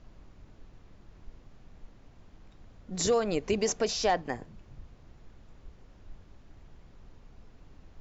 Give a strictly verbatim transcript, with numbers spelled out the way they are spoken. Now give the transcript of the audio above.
джонни ты беспощадна